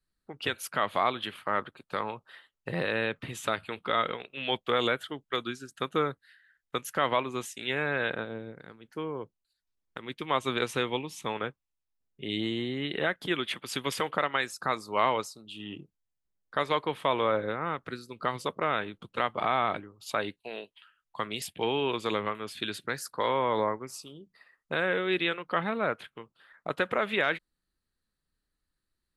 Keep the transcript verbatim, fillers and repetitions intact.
Com quinhentos cavalos de fábrica, então, é, pensar que um, ca- um motor elétrico produz tanta, tantos cavalos assim é, é, é muito, é muito massa ver essa evolução, né? E é aquilo, tipo, se você é um cara mais casual, assim, de. Casual que eu falo é, ah, preciso de um carro só pra ir pro trabalho, sair com, com a minha esposa, levar meus filhos pra escola, algo assim. É, eu iria no carro elétrico. Até pra viagem.